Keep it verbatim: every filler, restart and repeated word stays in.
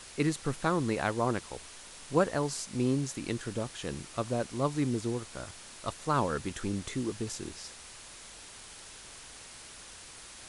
It is profoundly ironical. What else means the introduction of that lovely mazurka, a flower between two abysses?